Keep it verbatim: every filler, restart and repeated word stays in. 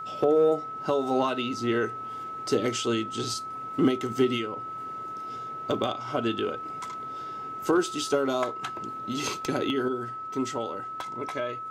whole hell of a lot easier to actually just make a video about how to do it. First, you start out, you got your controller, okay?